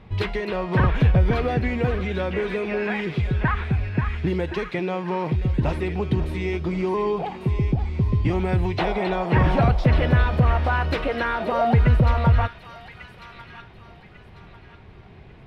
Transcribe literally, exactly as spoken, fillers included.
Check avant, elle veut Babylone, il a besoin de mourir. Lui met check avant, ça c'est pour toutes ces griots. Yo mais vous check avant. Yo check avant, pas check avant, mais des hommes